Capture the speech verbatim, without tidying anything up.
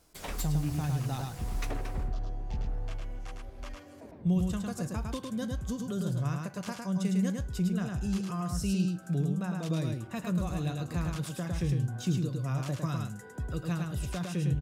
trong DeFi hiện tại. Một trong các giải pháp tốt nhất giúp đơn giản hóa các thao tác on-chain nhất chính là E R C bốn ba ba bảy hay còn gọi là Account Abstraction, trừu tượng hóa tài khoản. Account Abstraction